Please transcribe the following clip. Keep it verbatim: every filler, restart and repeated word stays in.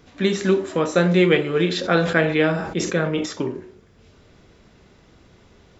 Please Look For Sunday when YOU REACH Al Khairiah Islamic School